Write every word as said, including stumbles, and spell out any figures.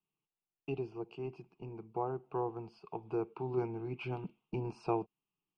It is located in the Bari province of the Apulian region in South Turkey.